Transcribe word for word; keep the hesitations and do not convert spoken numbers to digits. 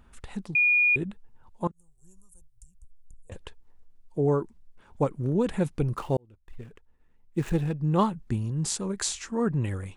had landed on the rim of a deep pit, or what would have been called a pit if it had not been so extraordinary.